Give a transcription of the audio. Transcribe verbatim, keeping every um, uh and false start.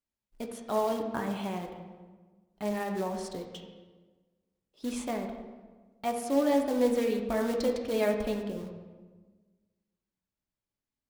It's all I had, and I've lost it, he said, as soon as the misery permitted clear thinking.